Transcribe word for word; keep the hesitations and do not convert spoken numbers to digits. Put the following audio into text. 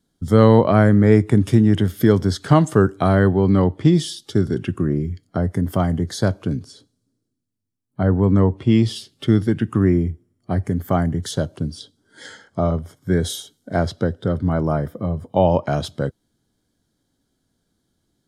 Though I may continue to feel discomfort, I will know peace to the degree I can find acceptance. I will know peace to the degree I can find acceptance of this aspect of my life, of all aspects.